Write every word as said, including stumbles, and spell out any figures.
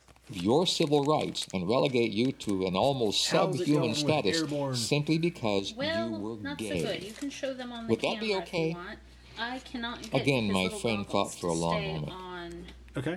your civil rights and relegate you to an almost subhuman status simply because well, you were not gay. So good. You can show them on the Would that be okay? If you want. I cannot get Again, my friend thought for a long moment. On